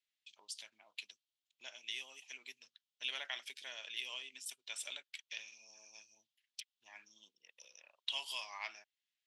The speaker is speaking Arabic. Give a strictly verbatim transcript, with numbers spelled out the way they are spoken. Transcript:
أو استغنى أو كده. لا ال إيه آي حلو جدا. خلي بالك على فكرة ال إيه آي لسه كنت أسألك، آه يعني آه طغى على